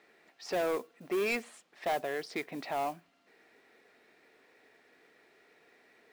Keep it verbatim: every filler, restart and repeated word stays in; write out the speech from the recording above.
So these feathers, you can tell,